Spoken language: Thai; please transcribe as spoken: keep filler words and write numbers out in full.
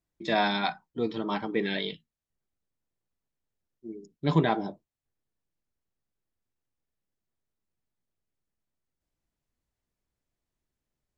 จะโดนทรมานทำเป็นอะไรอย่างเงี้ยอืมแล้วคุณดาบนะครับ